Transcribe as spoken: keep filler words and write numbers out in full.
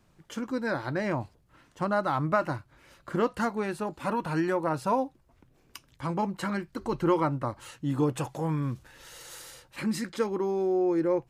출근을 안 해요. 전화도 안 받아. 그렇다고 해서 바로 달려가서 방범창을 뜯고 들어간다. 이거 조금 상식적으로 이렇게